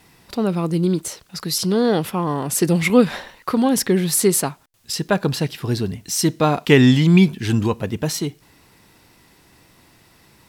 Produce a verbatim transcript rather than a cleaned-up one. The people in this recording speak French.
important d'avoir des limites, parce que sinon, enfin, c'est dangereux. Comment est-ce que je sais ça ? C'est pas comme ça qu'il faut raisonner. C'est pas quelle limite je ne dois pas dépasser.